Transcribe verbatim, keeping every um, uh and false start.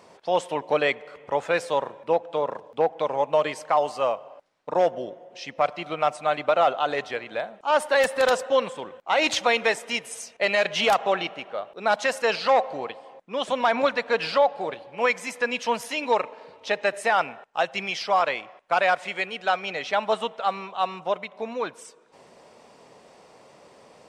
Fostul coleg, profesor, doctor, doctor honoris causa Robu și Partidul Național Liberal alegerile, asta este răspunsul. Aici vă investiți energia politică. În aceste jocuri, nu sunt mai mult decât jocuri, nu există niciun singur cetățean al Timișoarei care ar fi venit la mine și am văzut, am, am vorbit cu mulți.